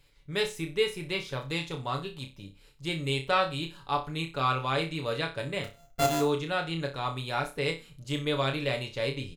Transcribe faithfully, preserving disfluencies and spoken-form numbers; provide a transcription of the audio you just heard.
में सिद्धे-सिद्धे शब्दें च मंग कीती जे नेता गी अपनी कारवाई दी वजह कन्नै परियोजना दी नकामी आस्तै जिम्मेवारी लैनी चाहिदी ही।